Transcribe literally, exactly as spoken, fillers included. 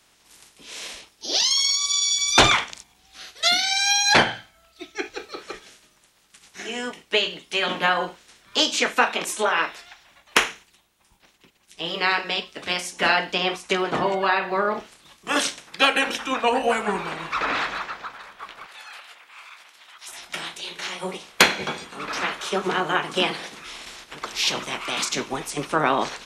You big dildo. Eat your fucking slop. Ain't I make the best goddamn stew in the whole wide world? Best goddamn stew in the whole wide world, man. Goddamn coyote. I'm gonna try to kill my lot again. I'm gonna show that bastard once and for all.